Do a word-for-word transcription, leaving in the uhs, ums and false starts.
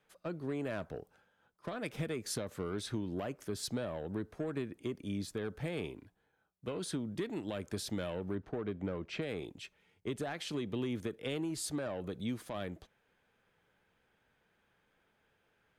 a green apple. Chronic headache sufferers who like the smell reported it eased their pain. Those who didn't like the smell reported no change. It's actually believed that any smell that you find